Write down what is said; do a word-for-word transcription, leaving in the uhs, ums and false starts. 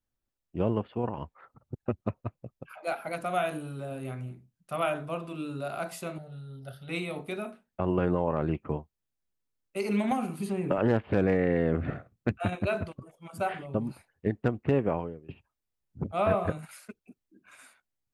يلا بسرعة. حاجة حاجة تبع ال يعني تبع ال- برضو الأكشن والداخلية وكده. الله ينور عليك اهو. إيه الممر مفيش غيره. يا سلام. أنا بجد والله ما سهلة طب والله. انت متابع اهو يا باشا. آه